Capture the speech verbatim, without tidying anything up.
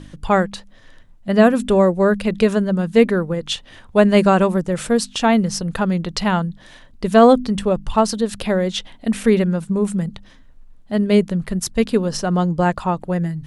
apart, and out-of-door work had given them a vigor which, when they got over their first shyness on coming to town, developed into a positive carriage and freedom of movement, and made them conspicuous among Black Hawk women.